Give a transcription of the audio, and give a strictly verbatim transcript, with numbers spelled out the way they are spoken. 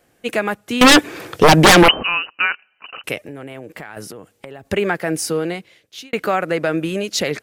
Domenica mattina l'abbiamo, che non è un caso, è la prima canzone, ci ricorda ai bambini, c'è il